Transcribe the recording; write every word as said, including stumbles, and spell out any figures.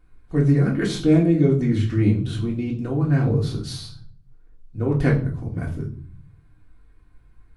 For the understanding of these dreams, we need no analysis, no technical method.